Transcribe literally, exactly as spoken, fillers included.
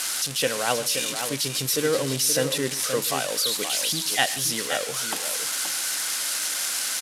Some generality, we can consider only centered profiles which peak at zero.